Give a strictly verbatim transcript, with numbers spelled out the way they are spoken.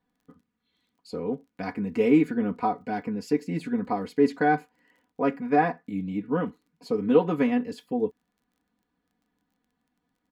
So back in the day, if you're going to pop back in the sixties, you're going to power a spacecraft like that, you need room. So the middle of the van is full of